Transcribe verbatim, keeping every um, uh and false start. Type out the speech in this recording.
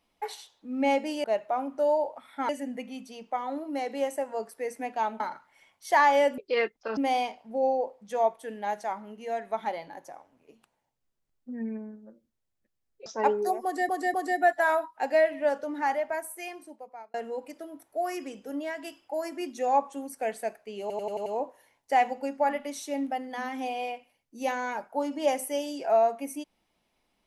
काश मैं भी ये कर पाऊँ तो हाँ, ज़िंदगी जी पाऊँ, मैं भी ऐसे वर्कस्पेस में काम हाँ, शायद ये तो मैं वो जॉब चुनना चाहूँगी और वहाँ रहना चाहूँगी। हुँ, अब सही तुम है। मुझे मुझे मुझे बताओ, अगर तुम्हारे पास सेम सुपर पावर हो कि तुम कोई भी दुनिया की कोई भी जॉब चूज कर सकती हो, चाहे वो कोई पॉलिटिशियन बनना है या कोई भी ऐसे ही अ, किसी